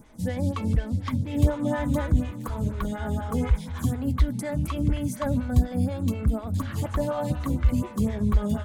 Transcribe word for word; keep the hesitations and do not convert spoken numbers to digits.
pendo ndiyo maana niko nawe, hani tutatimiza malengo hata watupige mawe.